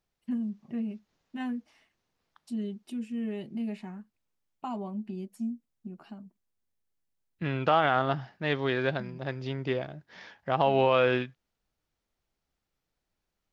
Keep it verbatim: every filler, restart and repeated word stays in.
嗯，对，那只就是那个啥，《霸王别姬》，你有看吗？嗯，当然了，那部也是很嗯，很经典。然后对，我